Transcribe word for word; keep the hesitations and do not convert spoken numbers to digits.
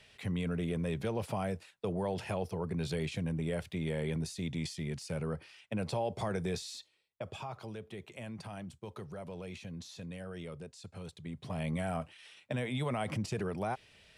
community, and they vilify the World Health Organization and the F D A and the C D C, et cetera. And it's all part of this apocalyptic end times Book of Revelation scenario that's supposed to be playing out. And you and I consider it laughable